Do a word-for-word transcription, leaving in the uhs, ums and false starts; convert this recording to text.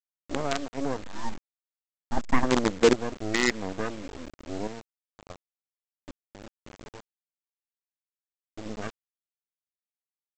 طبعا حلوة معانا حتى انا بالنسبة لي برضه ايه موضوع الغرور